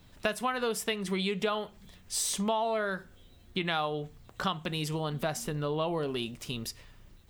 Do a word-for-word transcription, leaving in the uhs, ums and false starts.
That's one of those things where you don't, smaller, you know, companies will invest in the lower league teams.